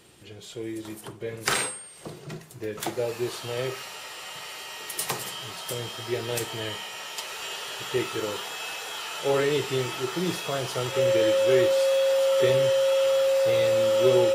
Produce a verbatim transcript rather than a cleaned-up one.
Just so easy to bend that without this knife it's going to be a nightmare to take it off. Or anything, at least find something that is very thin and will